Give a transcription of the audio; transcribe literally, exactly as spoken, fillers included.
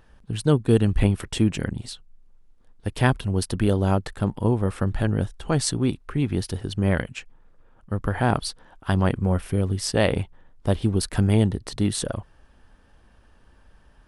There's no good in paying for two journeys. The captain was to be allowed to come over from Penrith twice a week previous to his marriage, or perhaps I might more fairly say that he was commanded to do so.